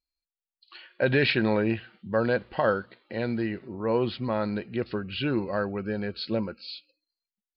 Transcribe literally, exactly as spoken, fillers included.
Additionally, Barnett Park and the Rosamond Gifford Zoo are within its limits.